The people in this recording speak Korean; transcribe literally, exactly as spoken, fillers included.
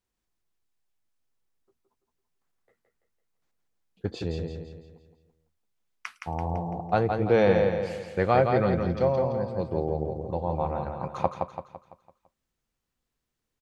그치. 아, 아니, 근데 내가 알기로는 유저에서도 너가 말한 약간 갑,